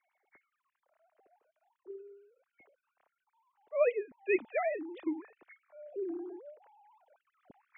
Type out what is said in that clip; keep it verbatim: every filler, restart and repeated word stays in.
Why is Big Giant to it?